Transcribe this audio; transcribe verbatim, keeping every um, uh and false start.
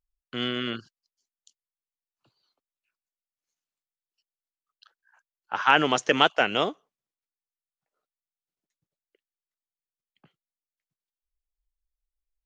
Mm. Ajá, nomás te matan, ¿no?